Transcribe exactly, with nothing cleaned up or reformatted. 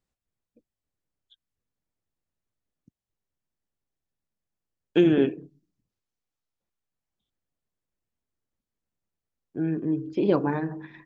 Ừ, ừ, ừ, chị hiểu mà.